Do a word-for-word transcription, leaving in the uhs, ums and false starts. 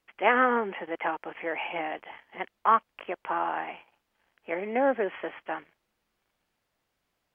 down to the top of your head and occupy your nervous system.